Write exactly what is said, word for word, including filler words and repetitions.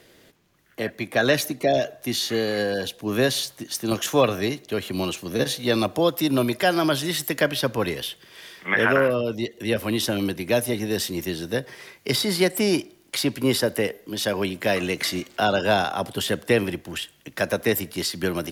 Επικαλέστηκα τις ε, σπουδές στην Οξφόρδη και όχι μόνο σπουδές για να πω ότι νομικά να μας λύσετε κάποιες απορίες. Εδώ δι, διαφωνήσαμε με την Κάθια και δεν συνηθίζεται. Εσείς γιατί ξυπνήσατε, με εισαγωγικά η λέξη, αργά από το Σεπτέμβρη που κατατέθηκε η συμπληρωματική